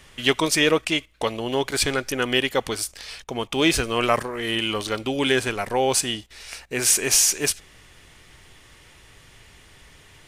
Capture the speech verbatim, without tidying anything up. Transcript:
Y yo considero que cuando uno creció en Latinoamérica, pues como tú dices, ¿no? El arro- eh, los gandules, el arroz y es, es, es